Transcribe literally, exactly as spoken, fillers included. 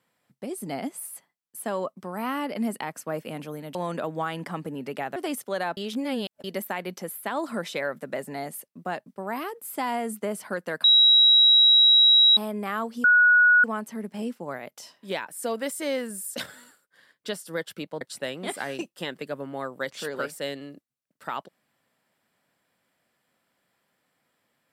business. So Brad and his ex-wife, Angelina, owned a wine company together. They split up. He decided to sell her share of the business, but Brad says this hurt their and now he wants her to pay for it. Yeah, so this is just rich people, rich things. I can't think of a more rich Truly. person problem.